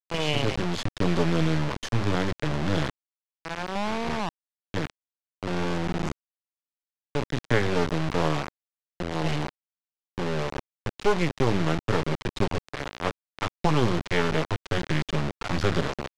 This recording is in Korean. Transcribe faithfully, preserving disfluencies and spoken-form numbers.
이십 정도면은 뭐 충분하기 때문에 네. 음, 오피스텔이라든가 어, 그 쪽이 좀 많더라고요. 그쪽은 아코르 계열의 호텔들이 좀 강세더라고요.